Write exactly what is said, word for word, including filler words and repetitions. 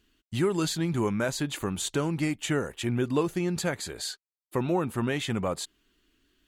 You're listening to a message from Stonegate Church in Midlothian, Texas. For more information about